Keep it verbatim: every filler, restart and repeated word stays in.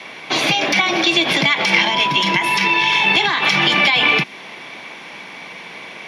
先端技術が使われています。では一体